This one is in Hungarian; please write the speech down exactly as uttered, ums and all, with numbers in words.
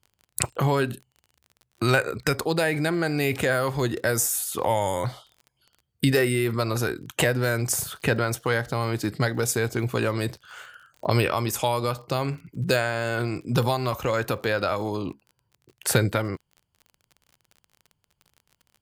hogy le, tehát odáig nem mennék el, hogy ez a idei évben az egy kedvenc, kedvenc projektem, amit itt megbeszéltünk, vagy amit, ami, amit hallgattam, de, de vannak rajta például szerintem